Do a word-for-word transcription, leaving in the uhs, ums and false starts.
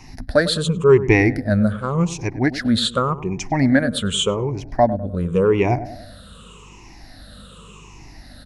The place isn't very big, and the house at which we stopped in twenty minutes or so is probably there yet.